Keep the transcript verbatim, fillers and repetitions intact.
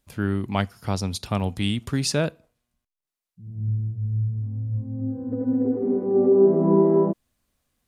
through Microcosm's Tunnel B preset.